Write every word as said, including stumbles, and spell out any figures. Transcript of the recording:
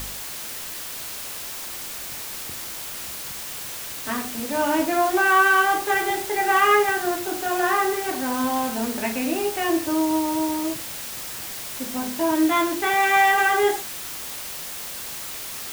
Acirojulata desstrevagliano sotto la roda un tre che li cantò si portò un dantela